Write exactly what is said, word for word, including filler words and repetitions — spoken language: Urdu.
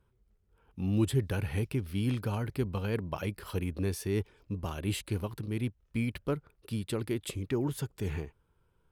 مجھے ڈر ہے کہ وہیل گارڈ کے بغیر بائیک خریدنے سے بارش کے وقت میری پیٹھ پر کیچڑ کے چھینٹے اڑ سکتے ہیں۔